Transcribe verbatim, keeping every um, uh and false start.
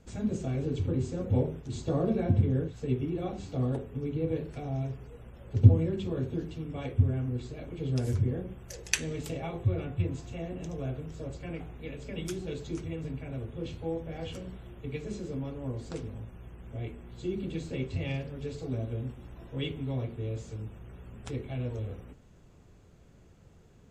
synthesizer. It's pretty simple. We start it up here, say v dot start, and we give it uh, the pointer to our thirteen byte parameter set, which is right up here. Then we say output on pins ten and eleven. So it's kind of you know, it's going to use those two pins in kind of a push-pull fashion because this is a monaural signal, right? So you can just say ten or just eleven, or you can go like this and get kind of a